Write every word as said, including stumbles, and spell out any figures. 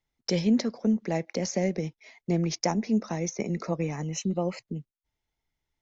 Der Hintergrund bleibt derselbe, nämlich Dumpingpreise in koreanischen Werften.